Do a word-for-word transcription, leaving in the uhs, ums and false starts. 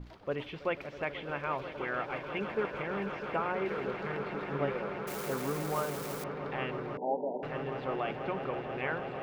but it's just like a section of the house where I think their parents died, or their parents used to, like, their room was, and all the attendants are like, don't go in there.